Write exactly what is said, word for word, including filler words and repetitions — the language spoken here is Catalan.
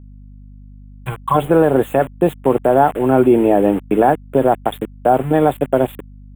El cost de les receptes portarà una línia d'enfilats per a facilitar-ne la separació.